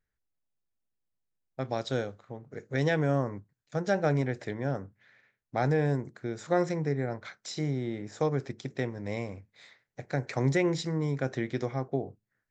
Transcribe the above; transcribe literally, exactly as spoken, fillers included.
아, 맞아요. 그, 왜- 왜냐면 현장 강의를 들면 많은 그 수강생들이랑 같이 수업을 듣기 때문에 약간 경쟁 심리가 들기도 하고